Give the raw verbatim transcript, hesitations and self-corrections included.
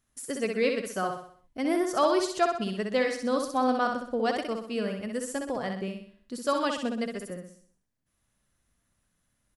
is the grave itself, and it has always struck me that there is no small amount of poetical feeling in this simple ending to so much magnificence.